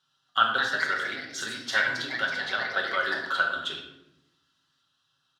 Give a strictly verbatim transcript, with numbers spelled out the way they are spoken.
Under secretary Shri Charanjit തങ്കച്ച പരിപാടി ഉദ്ഘാടനം ചെയ്യും.